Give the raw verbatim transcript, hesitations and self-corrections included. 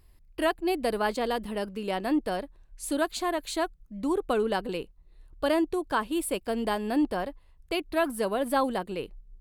ट्रकने दरवाजाला धडक दिल्यानंतर सुरक्षारक्षक दूर पळू लागले, परंतु काही सेकंदांनंतर ते ट्रकजवळ जाऊ लागले.